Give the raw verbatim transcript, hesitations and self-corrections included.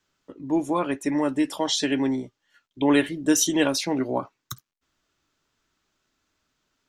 Beauvoir est témoin d'étranges cérémonies, dont les rites d'incinération du roi.